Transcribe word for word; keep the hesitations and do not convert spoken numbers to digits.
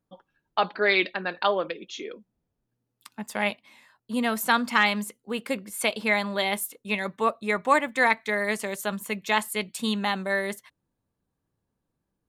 upgrade and then elevate you. That's right. You know, sometimes we could sit here and list, you know, bo- your board of directors or some suggested team members.